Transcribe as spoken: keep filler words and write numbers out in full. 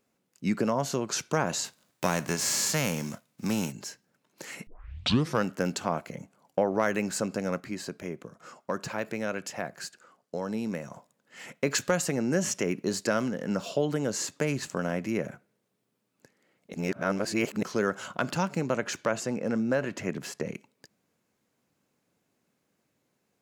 you can also express by the same means. Different than talking or writing something on a piece of paper or typing out a text or an email. Expressing in this state is done in holding a space for an idea. Clear, I'm talking about expressing in a meditative state.